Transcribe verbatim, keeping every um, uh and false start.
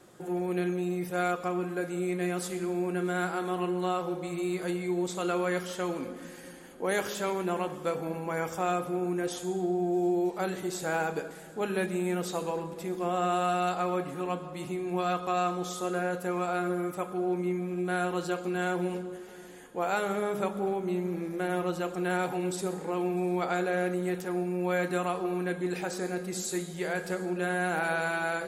ينقضون الميثاق والذين يصلون ما أمر الله به أن يوصل ويخشون ويخشون ربهم ويخافون سوء الحساب والذين صبروا ابتغاء وجه ربهم وأقاموا الصلاة وأنفقوا مما رزقناهم وأنفقوا مما رزقناهم سرا وعلانية ويدرؤون بالحسنة السيئة أولئك